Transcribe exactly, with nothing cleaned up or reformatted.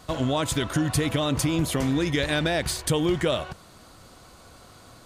Watch the crew take on teams from Liga M X, Toluca,